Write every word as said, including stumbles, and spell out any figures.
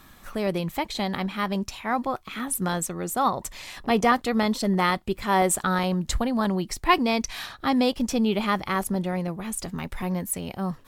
clear the infection, I'm having terrible asthma as a result. My doctor mentioned that because I'm twenty-one weeks pregnant, I may continue to have asthma during the rest of my pregnancy. Oh,